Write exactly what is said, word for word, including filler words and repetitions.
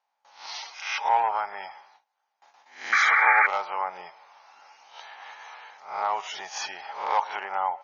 školovanie, vysokoobrazovaní, náučníci, doktori nauk.